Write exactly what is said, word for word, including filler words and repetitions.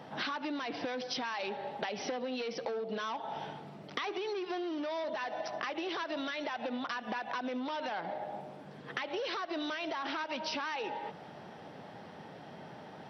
having my first child by seven years old now, I didn't even know that, I didn't have in mind that I'm a mother. I didn't have in mind that I have a child.